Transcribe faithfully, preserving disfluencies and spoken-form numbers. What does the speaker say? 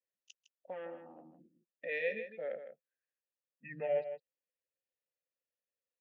com Érica e nossa